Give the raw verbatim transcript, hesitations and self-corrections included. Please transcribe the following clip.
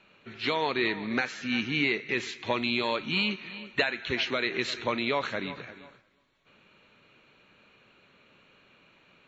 تجار مسیحی اسپانیایی در کشور اسپانیا خریدن.